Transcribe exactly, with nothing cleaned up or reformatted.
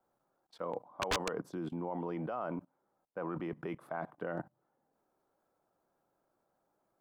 So however it is normally done, that would be a big factor.